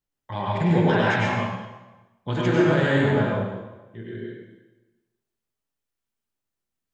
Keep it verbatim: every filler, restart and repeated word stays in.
哦，苹果派是吗？我在这边好像也有卖过。有有有。